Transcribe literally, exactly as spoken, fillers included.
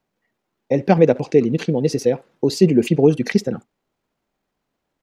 Elle permet d'apporter les nutriments nécessaires aux cellules fibreuses du cristallin.